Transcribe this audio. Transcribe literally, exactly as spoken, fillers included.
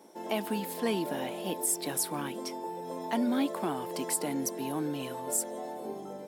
Every flavour hits just right, and my craft extends beyond meals.